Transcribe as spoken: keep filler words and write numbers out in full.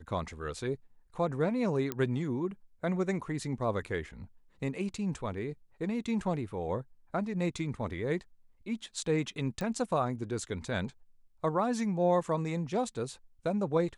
The controversy, quadrennially renewed and with increasing provocation, in eighteen twenty, in eighteen twenty-four, and in eighteen twenty-eight, each stage intensifying the discontent, arising more from the injustice than the weight